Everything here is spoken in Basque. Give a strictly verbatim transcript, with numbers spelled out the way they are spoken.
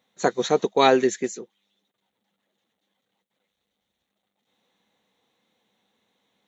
Zak osatuko ahal dizkizu.